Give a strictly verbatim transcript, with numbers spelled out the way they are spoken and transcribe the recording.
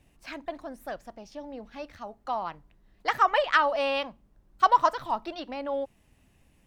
ฉันเป็นคนเสิร์ฟสเปเชียลมิลให้เขาก่อนและเขาไม่เอาเองเขาบอกเขาจะขอกินอีกเมนู